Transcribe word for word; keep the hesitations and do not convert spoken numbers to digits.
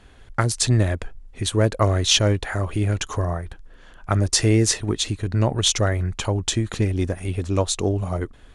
As to Neb, his red eyes showed how he had cried, and the tears which he could not restrain told too clearly that he had lost all hope.